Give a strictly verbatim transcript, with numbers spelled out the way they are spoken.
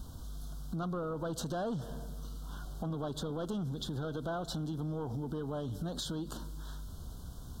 A number are away today, on the way to a wedding, which we've heard about, and even more will be away next week.